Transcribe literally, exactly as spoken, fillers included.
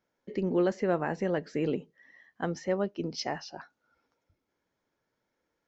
Ha tingut la seva base a l'exili, amb seu a Kinshasa.